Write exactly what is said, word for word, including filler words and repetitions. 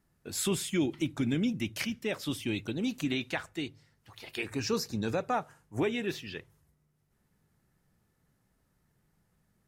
socio-économiques, des critères socio-économiques, il est écarté. Donc il y a quelque chose qui ne va pas. Voyez le sujet.